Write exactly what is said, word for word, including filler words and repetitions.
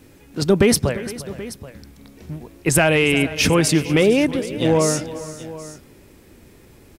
There's no bass player. There's no bass player. Is that a choice you've made, yes. or?